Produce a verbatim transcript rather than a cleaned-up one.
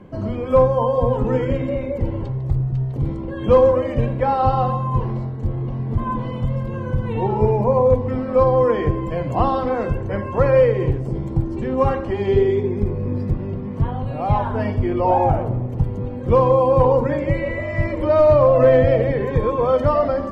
Glory, glory to God. Oh, glory and honor and praise to our King. Oh, thank you, Lord. Glory, glory. We're gonna